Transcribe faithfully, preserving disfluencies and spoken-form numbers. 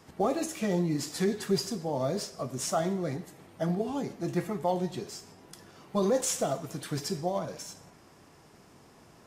Why does CAN use two twisted wires of the same length, and why the different voltages? Well, let's start with the twisted wires.